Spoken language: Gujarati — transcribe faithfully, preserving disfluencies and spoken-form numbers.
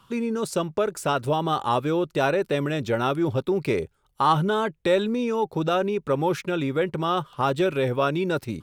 નો સંપર્ક સાધવામાં આવ્યો ત્યારે તેમણે જણાવ્યું હતું કે, આહના ટેલ મી ઓ ખુદાની પ્રમોશનલ ઇવેન્ટમાં હાજર રહેવાની નથી.